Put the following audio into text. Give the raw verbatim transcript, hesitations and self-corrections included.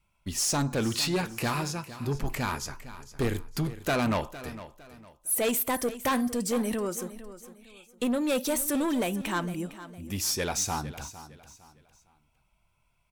Santa Lucia casa dopo casa, per tutta la notte. Sei stato tanto generoso e non mi hai chiesto nulla in cambio, disse la santa.